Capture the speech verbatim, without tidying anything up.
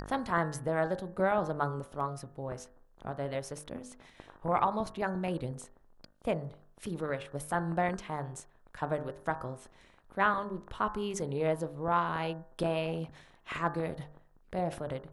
Sometimes there are little girls among the throngs of boys, are they their sisters, who are almost young maidens, thin, feverish, with sunburnt hands, covered with freckles, crowned with poppies and ears of rye, gay, haggard, barefooted,